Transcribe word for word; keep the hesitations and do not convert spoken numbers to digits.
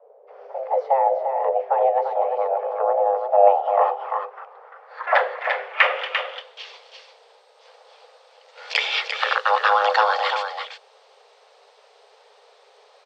Before you listen to him, I want to ask for makeup. I want to go on.